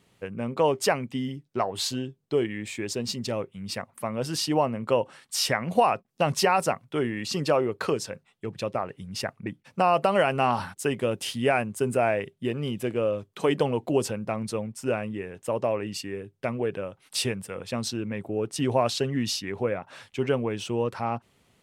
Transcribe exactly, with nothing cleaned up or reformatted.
能够降低老师对于学生性教育影响，反而是希望能够强化让家长对于性教育的课程有比较大的影响力。那当然啦，这个提案正在研拟这个推动的过程当中，自然也遭到了一些单位的谴责，像是美国计划生育协会啊，就认为说他